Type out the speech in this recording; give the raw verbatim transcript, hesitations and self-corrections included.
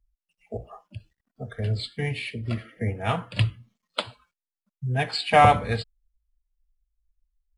four. Okay, the screen should be free now. Next job is